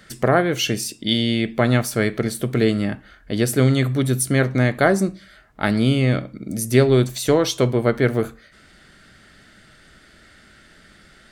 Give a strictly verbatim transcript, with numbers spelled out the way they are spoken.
Справившись и поняв свои преступления, если у них будет смертная казнь, они сделают все, чтобы, во-первых,